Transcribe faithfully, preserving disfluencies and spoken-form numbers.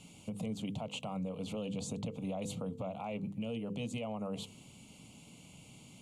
of things we touched on that was really just the tip of the iceberg. But I know you're busy. I want to respond